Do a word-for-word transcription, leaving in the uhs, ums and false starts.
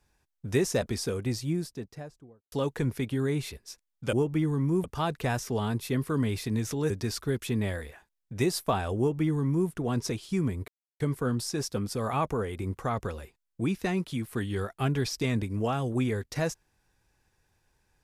This episode is used to test workflow configurations that will be removed. Podcast launch information is listed in the description area. This file will be removed once a human confirms systems are operating properly. We thank you for your understanding while we are testing.